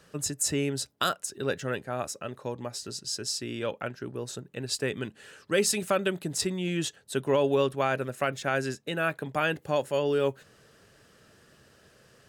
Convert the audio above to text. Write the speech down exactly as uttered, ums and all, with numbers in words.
talented teams at Electronic Arts and Codemasters, says C E O Andrew Wilson in a statement. Racing fandom continues to grow worldwide, and the franchises in our combined portfolio